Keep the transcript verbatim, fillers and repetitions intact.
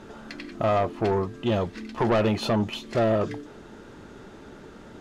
uh, for, you know, providing some uh,